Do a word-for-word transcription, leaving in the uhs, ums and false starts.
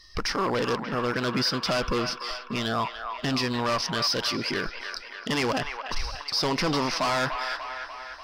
patrol-related, or there's going to be some type of, you know, engine roughness that you hear. Anyway, so in terms of a fire,